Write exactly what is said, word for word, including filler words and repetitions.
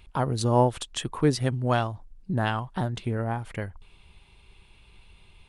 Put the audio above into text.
I resolved to quiz him well, now and hereafter.